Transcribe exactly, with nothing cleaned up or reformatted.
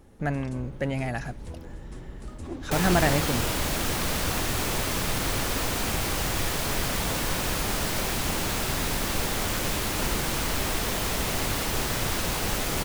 มันเป็นยังไงล่ะครับเขาทำอะไรให้คุณ